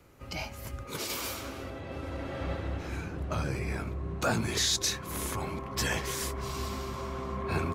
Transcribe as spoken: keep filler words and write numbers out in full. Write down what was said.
Death. I am banished from death. And